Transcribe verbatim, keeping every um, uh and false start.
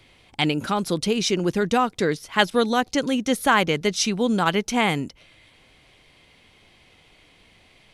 and in consultation with her doctors has reluctantly decided that she will not attend.